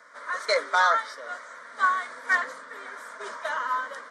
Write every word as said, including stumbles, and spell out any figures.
It's getting embarrassing.